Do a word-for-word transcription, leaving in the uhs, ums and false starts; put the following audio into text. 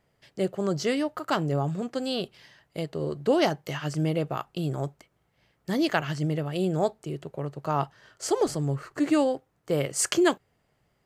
で、このじゅうよっかかんでは本当に、えっと、どうやって始めればいいのって、何から始めればいいのっていうところとか、そもそも副業って好きな